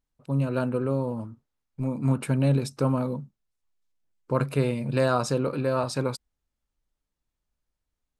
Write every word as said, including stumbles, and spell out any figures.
apuñalándolo mu- mucho en el estómago porque le daba celo, le daba celos.